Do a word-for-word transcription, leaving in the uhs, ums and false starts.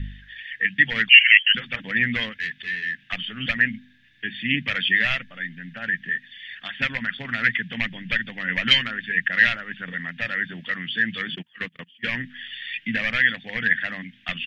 El tipo de lo está poniendo este, absolutamente sí para llegar, para intentar este, hacerlo mejor una vez que toma contacto con el balón, a veces descargar, a veces rematar, a veces buscar un centro, a veces buscar otra opción. Y la verdad que los jugadores dejaron absolutamente